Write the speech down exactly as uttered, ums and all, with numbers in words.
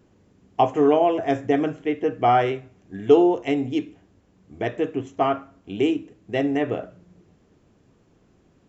After all, as demonstrated by Low and Yip, better to start late than never.